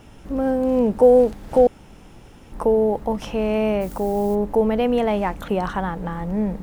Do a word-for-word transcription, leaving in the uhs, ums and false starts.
มึงกูกูกูโอเคกูกูไม่ได้มีอะไรอยากเคลียร์ขนาดนั้น